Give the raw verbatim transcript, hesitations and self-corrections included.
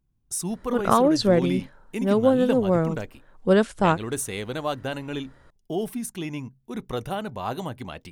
When I was ready, no one in the world would have thought ഞങ്ങളുടെ സേവന വാഗ്ദാനങ്ങളിൽ office cleaning ഒരു പ്രധാന ഭാഗമാക്കി മാറ്റി.